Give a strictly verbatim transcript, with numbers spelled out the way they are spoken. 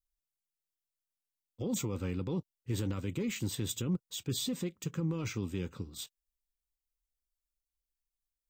Also available is a navigation system specific to commercial vehicles.